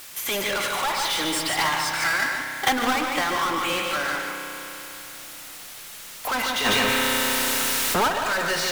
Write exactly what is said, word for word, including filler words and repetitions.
Think of questions to ask her and write them on paper. Question. What are the